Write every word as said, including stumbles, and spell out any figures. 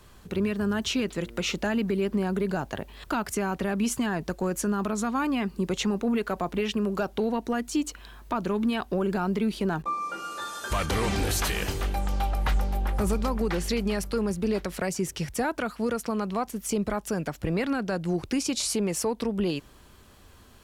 Примерно на четверть посчитали билетные агрегаторы. Как театры объясняют такое ценообразование и почему публика по-прежнему готова платить? Подробнее Ольга Андрюхина. Подробности. За два года средняя стоимость билетов в российских театрах выросла на двадцать семь процентов, примерно до двух тысяч семисот рублей.